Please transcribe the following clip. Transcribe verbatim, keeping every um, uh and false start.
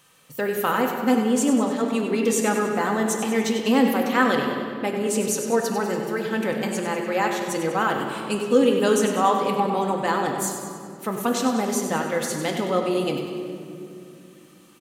thirty-five. Magnesium will help you rediscover balance, energy, and vitality. Magnesium supports more than three hundred enzymatic reactions in your body, including those involved in hormonal balance. From functional medicine doctors to mental well-being and